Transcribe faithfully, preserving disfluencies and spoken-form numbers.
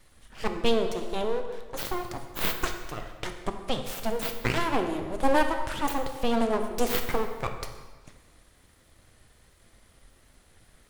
had been to him a sort of spectre at the feast, inspiring him with an ever-present feeling of discomfort.